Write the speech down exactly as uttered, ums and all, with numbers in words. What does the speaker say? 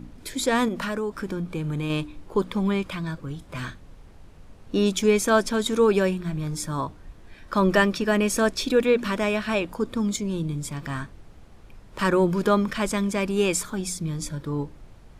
투자한 바로 그 돈 때문에 고통을 당하고 있다. 이 주에서 저주로 여행하면서 건강기관에서 치료를 받아야 할 고통 중에 있는 자가 바로 무덤 가장자리에 서 있으면서도